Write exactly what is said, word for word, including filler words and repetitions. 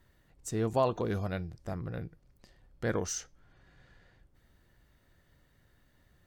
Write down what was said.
Se ei ole valkoihoinen tämmöinen perus